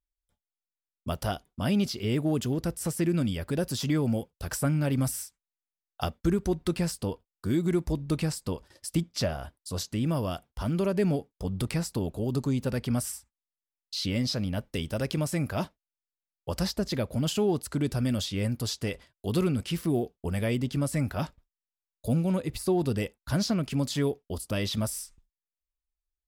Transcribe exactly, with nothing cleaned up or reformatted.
また、毎日英語を上達させるのに役立つ資料もたくさんあります。Apple Podcast、Google Podcast、Stitcher、そして今はパンドラでもポッドキャストを購読いただけます。支援者になっていただけませんか？私たちがこのショーを作るための支援としてごドルの寄付をお願いできませんか？今後のエピソードで感謝の気持ちをお伝えします。